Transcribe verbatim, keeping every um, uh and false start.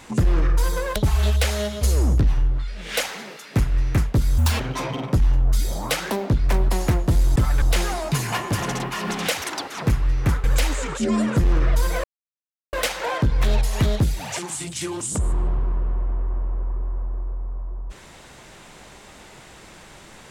Juicy juice.